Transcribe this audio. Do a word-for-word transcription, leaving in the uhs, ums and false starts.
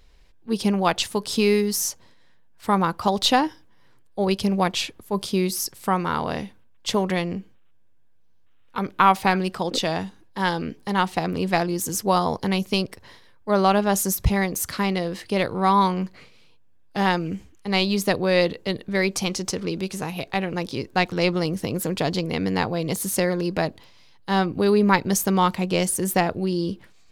We can watch for cues from our culture, or we can watch for cues from our children, um, our family culture, um, and our family values as well. And I think where a lot of us as parents kind of get it wrong, um, and I use that word very tentatively because I I don't like you like labeling things or judging them in that way necessarily, but um, where we might miss the mark, I guess, is that we